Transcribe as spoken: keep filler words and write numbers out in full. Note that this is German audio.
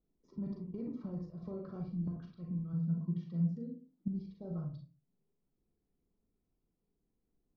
Ist mit dem ebenfalls erfolgreichen Langstreckenläufer Kurt Stenzel nicht verwandt.